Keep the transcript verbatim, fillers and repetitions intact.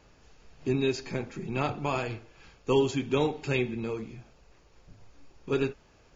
in this country, not by those who don't claim to know you, but